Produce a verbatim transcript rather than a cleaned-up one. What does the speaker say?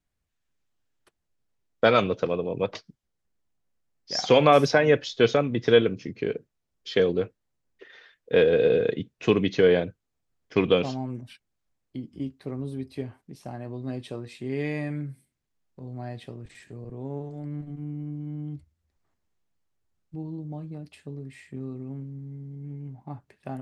Ben anlatamadım ama. Ya Son abi sen yap istiyorsan bitirelim çünkü şey oluyor. Ee, tur bitiyor yani. Tur dönsün. tamamdır. İ- İlk turumuz bitiyor. Bir saniye bulmaya çalışayım. Bulmaya çalışıyorum. Bulmaya çalışıyorum. Ah bir tane